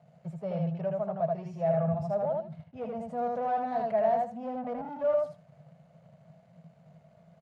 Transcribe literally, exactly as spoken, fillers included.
este micrófono Patricia Romo Sagún, y en este otro Ana Alcaraz, bienvenidos.